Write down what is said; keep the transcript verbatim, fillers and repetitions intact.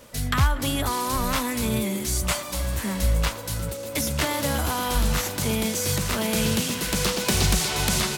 I'll be honest, huh. It's better off this way.